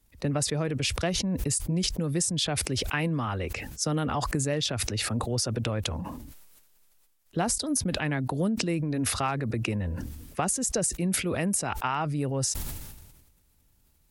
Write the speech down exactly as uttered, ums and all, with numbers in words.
Denn was wir heute besprechen, ist nicht nur wissenschaftlich einmalig, sondern auch gesellschaftlich von großer Bedeutung. Lasst uns mit einer grundlegenden Frage beginnen. Was ist das Influenza-A-Virus?